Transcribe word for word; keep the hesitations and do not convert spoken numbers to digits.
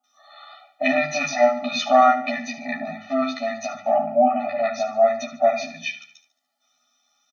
In its attempt to describe getting in a first letter from one header as a rite of passage.